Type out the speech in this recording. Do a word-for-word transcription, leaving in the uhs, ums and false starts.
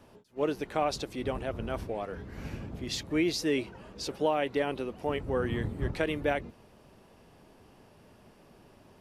What is the cost if you don't have enough water? If you squeeze the supply down to the point where you're, you're cutting back